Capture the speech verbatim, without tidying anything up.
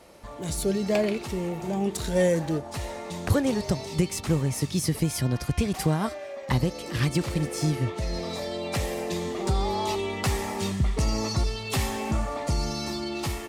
La solidarité, l'entraide. Prenez le temps d'explorer ce qui se fait sur notre territoire avec Radio Primitive.